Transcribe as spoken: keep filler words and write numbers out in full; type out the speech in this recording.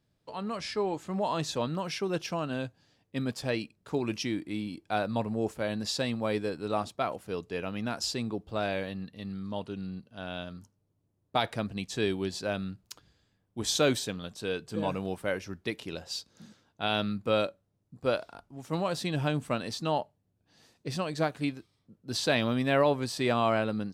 I'm not sure, from what I saw, I'm not sure they're trying to imitate Call of Duty uh, Modern Warfare in the same way that the last Battlefield did. I mean, that single player in, in Modern um, Bad Company two was um, was so similar to, to yeah. Modern Warfare, it was ridiculous. Um, but but from what I've seen at Homefront, it's not it's not exactly the, the same. I mean, there obviously are elements